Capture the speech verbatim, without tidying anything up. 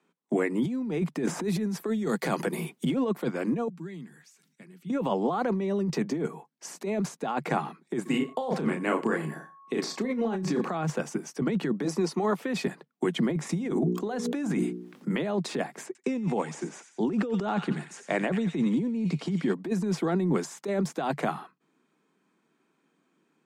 When you make decisions for your company, you look for the no-brainers. And if you have a lot of mailing to do, Stamps dot com is the ultimate no-brainer. It streamlines your processes to make your business more efficient, which makes you less busy. Mail checks, invoices, legal documents, and everything you need to keep your business running with Stamps dot com.